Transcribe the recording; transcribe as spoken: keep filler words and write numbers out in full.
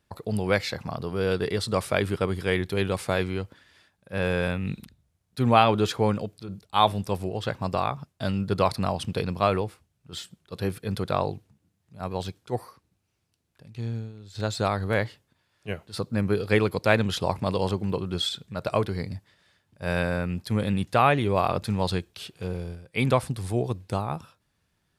onderweg, zeg maar. Dat we de eerste dag vijf uur hebben gereden, de tweede dag vijf uur. Um, toen waren we dus gewoon op de avond daarvoor, zeg maar, daar. En de dag daarna was meteen de bruiloft. Dus dat heeft in totaal, ja, was ik toch, denk ik, zes dagen weg. Ja. Dus dat neemt redelijk wat tijd in beslag. Maar dat was ook omdat we dus met de auto gingen. Um, toen we in Italië waren, toen was ik uh, één dag van tevoren daar.